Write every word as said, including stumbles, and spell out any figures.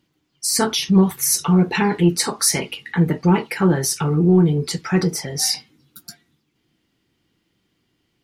Such moths are apparently toxic, and the bright colors are a warning to predators.